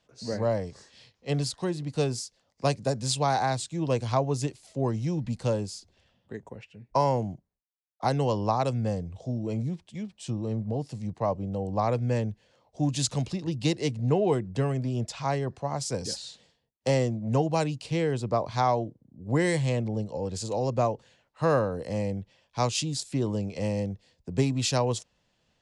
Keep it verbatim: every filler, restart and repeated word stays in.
Right. right. And it's crazy because like that. This is why I ask you, like, how was it for you? Because great question. Um, I know a lot of men who, and you, you too, and both of you probably know a lot of men who just completely get ignored during the entire process. Yes. And nobody cares about how we're handling all of this. It's all about her and how she's feeling and the baby showers.